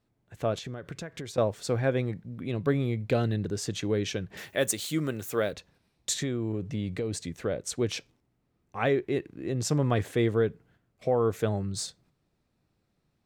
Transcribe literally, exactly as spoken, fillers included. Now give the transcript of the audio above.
I thought she might protect herself. So having, you know, bringing a gun into the situation adds a human threat to the ghosty threats, which I, it, in some of my favorite horror films,